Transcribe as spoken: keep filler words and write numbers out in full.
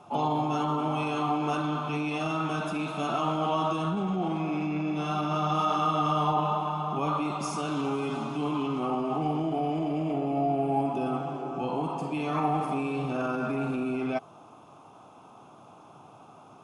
قومه يوم القيامة فأوردهم النار وبئس الورد المورود وأتبعوا في هذه